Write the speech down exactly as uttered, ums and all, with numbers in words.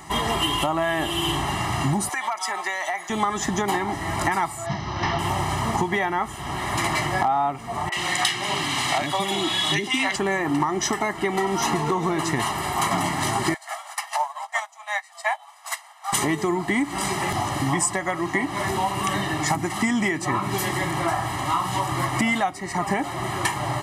তাহলে বুঝতেই পারছেন যে একজন মানুষের জন্য এনাফ, খুবই এনাফ। আর এখন দেখি আসলে মাংসটা কেমন সিদ্ধ হয়েছে। চলে এসেছে, এই তো রুটি, বিশ টাকার রুটি, সাথে তিল দিয়েছে, তিল আছে সাথে।